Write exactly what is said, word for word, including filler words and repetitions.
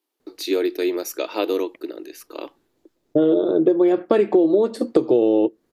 こっち寄りと言いますか、ハードロックなんですか？うん、でもやっぱりこうもうちょっとこう